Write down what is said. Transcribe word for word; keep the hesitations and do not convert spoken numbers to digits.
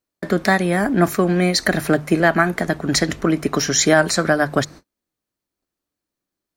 estatutària no feu més que reflectir la manca de consens politicosocial sobre la qüestió.